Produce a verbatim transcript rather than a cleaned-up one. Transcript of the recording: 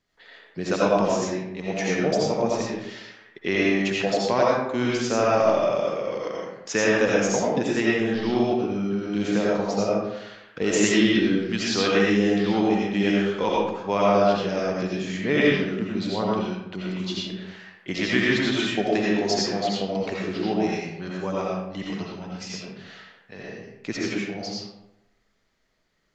Mais ça va passer. Éventuellement, ça va passer. Et tu penses pas que ça, c'est intéressant d'essayer un jour de, de faire comme ça, essayer de plus se réveiller un jour et de dire, hop, voilà, j'ai arrêté de fumer, je n'ai plus besoin de, de nicotine. Et j'ai fait juste supporter les conséquences pendant quelques jours et me voilà libre de mon addiction. Euh, Qu'est-ce que tu penses?